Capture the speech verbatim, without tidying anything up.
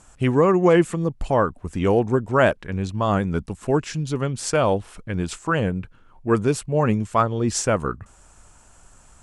He rode away from the park with the old regret in his mind that the fortunes of himself and his friend were this morning finally severed.